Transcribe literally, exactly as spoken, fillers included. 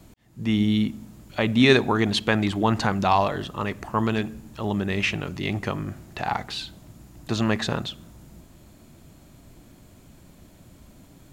The idea that we're going to spend these one-time dollars on a permanent elimination of the income tax doesn't make sense.